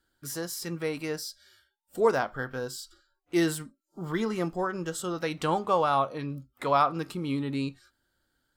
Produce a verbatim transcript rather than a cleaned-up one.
exists in Vegas for that purpose is really important, just so that they don't go out and go out in the community